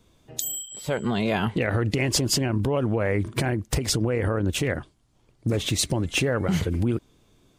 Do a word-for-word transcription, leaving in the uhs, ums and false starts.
Certainly, yeah. Yeah, her dancing and singing on Broadway kind of takes away her in the chair. Unless she spun the chair around and wheel.